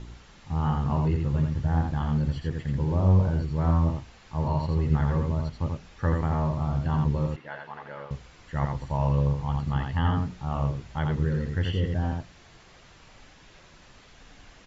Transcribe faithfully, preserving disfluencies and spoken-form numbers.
Um, I'll leave the link to that down in the description below as well. I'll also leave my Roblox profile uh, down below if you guys want to go drop a follow onto my account. Uh, I would really appreciate that.